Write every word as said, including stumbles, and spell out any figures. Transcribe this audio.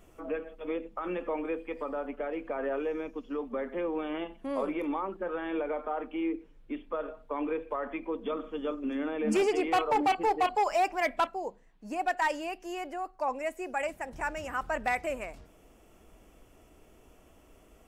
अध्यक्ष समेत अन्य कांग्रेस के पदाधिकारी कार्यालय में कुछ लोग बैठे हुए हैं और ये मांग कर रहे हैं लगातार कि इस पर कांग्रेस पार्टी को जल्द से जल्द निर्णय लेना चाहिए। जी जी जी पप्पू पप्पू पप्पू एक मिनट पप्पू, ये बताइए कि ये जो कांग्रेसी बड़े संख्या में यहाँ पर बैठे हैं,